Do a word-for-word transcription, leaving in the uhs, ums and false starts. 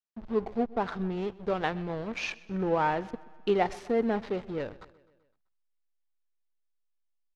Regroupe armés dans la Manche, l'Oise et la Seine inférieure.